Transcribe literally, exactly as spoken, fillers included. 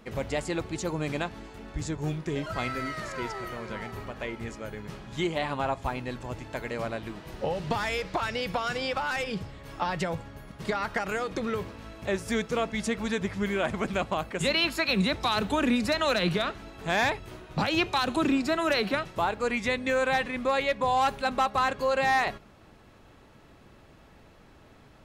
पर जैसे लोग पीछे घूमेंगे ना, पीछे घूमते ही फाइनली स्टेज खत्म हो जाएगा, इनको पता ही नहीं इस बारे में। ये है हमारा फाइनल बहुत ही तगड़े वाला लूप। ओ भाई पानी पानी भाई आ जाओ, क्या कर रहे हो तुम लोग? ऐसे इतना पीछे कि मुझे दिख भी नहीं रहा है बंदा वाकई। यार एक सेकंड, ये पार्कोर रीजन हो रहा है क्या? है भाई ये पार्कोर रीजन हो रहा है क्या? पार्कोर रीजन नहीं हो रहा है ड्रीम बॉय, ये बहुत लंबा पार्कोर है।